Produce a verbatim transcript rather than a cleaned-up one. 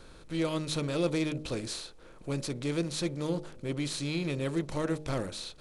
beyond some elevated place, whence a given signal may be seen in every part of Paris,